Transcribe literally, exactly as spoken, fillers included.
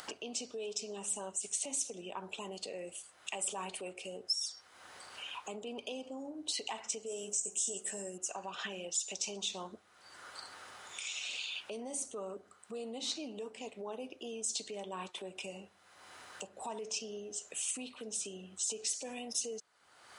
integrating ourselves successfully on planet Earth as light workers, and being able to activate the key codes of our highest potential. In this book, we initially look at what it is to be a light worker, the qualities, frequencies, the experiences